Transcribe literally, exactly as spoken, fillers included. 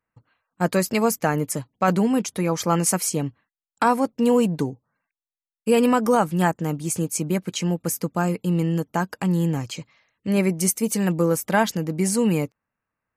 А то с него станется, подумает, что я ушла насовсем. А вот не уйду. Я не могла внятно объяснить себе, почему поступаю именно так, а не иначе. Мне ведь действительно было страшно до безумия.